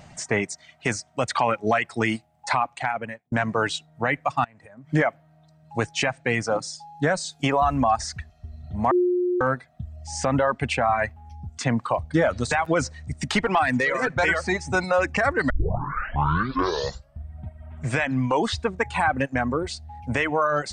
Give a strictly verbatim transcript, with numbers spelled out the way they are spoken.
States, his, let's call it likely top cabinet members right behind him. Yeah. With Jeff Bezos. Yes. Elon Musk, Mark Zuckerberg, Sundar Pichai, Tim Cook. Yeah. This, that was, keep in mind, they, they are, had better they are, seats than the cabinet members. Than most of the cabinet members. They were